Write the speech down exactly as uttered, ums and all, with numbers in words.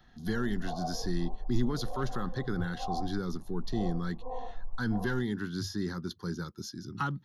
very interested to see. I mean, he was a first-round pick of the Nationals in two thousand fourteen. Like, I'm very interested to see how this plays out this season. I'm